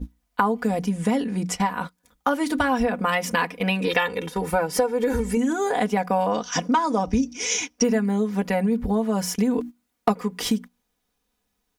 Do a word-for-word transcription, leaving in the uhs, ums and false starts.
afgøre de valg, vi tager. Og hvis du bare har hørt mig snakke en enkelt gang eller to før, så vil du vide, at jeg går ret meget op i det der med, hvordan vi bruger vores liv, og kunne kigge